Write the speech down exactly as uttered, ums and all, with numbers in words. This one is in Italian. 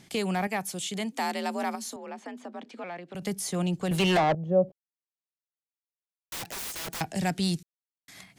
che una ragazza occidentale lavorava sola, senza particolari protezioni in quel villaggio. È stata rapita.